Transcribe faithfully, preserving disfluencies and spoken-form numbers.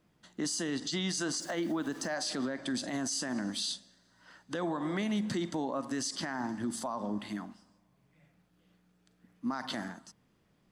It says, Jesus ate with the tax collectors and sinners. There were many people of this kind who followed him. My kind.